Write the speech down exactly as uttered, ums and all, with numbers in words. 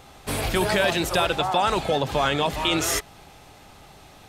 Phil Kurjan started the final qualifying off in